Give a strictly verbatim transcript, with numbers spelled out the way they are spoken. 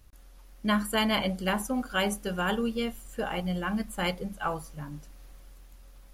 Nach seiner Entlassung reiste Walujew für eine lange Zeit ins Ausland.